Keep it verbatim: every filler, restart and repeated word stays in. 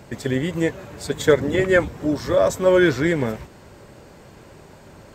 телевидения с очернением ужасного режима.